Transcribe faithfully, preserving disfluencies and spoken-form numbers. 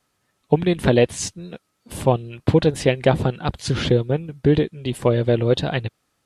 Um den Verletzten von potenziellen Gaffern abzuschirmen, bildeten die Feuerwehrleute eine